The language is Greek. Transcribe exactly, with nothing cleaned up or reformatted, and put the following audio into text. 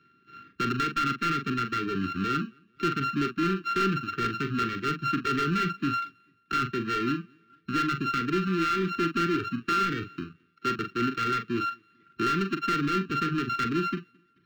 Τολμάει παραπέρα τον ανταγωνισμό και χρησιμοποιεί όλες τις χώρες μοναδές τις υποδομές της κάθε ΔΕΗ για να θησαυρίζει οι άλλες εταιρείες. Υπέροχη, όπως πολύ καλά τους λένε και ξέρουμε όλοι πως έχουμε θησαυρίσει